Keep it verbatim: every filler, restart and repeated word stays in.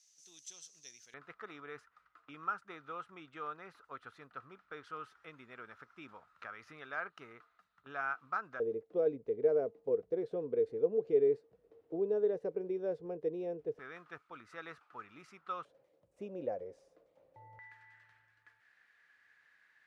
cartuchos de diferentes calibres y más de dos millones ochocientos mil pesos en dinero en efectivo. Cabe señalar que la banda delictual integrada por tres hombres y dos mujeres, una de las aprendidas mantenía antecedentes policiales por ilícitos similares.